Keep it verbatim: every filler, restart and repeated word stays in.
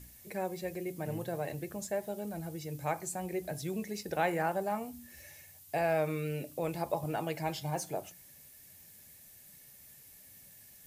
habe ich ja gelebt. Meine Mutter war Entwicklungshelferin. Dann habe ich in Pakistan gelebt als Jugendliche, drei Jahre lang. Ähm, und habe auch einen amerikanischen Highschool-Abschluss.